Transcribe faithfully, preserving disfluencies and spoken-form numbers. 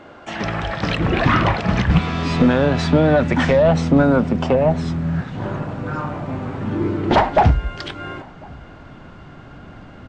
Smooth, smooth up the cast, smooth up the cast.